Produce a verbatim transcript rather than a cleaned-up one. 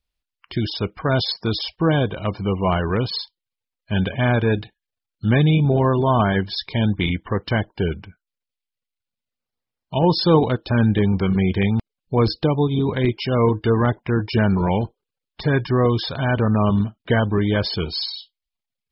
to suppress the spread of the virus, and added, many more lives can be protected. Also attending the meeting was W H O Director General Tedros Adhanom Ghebreyesus.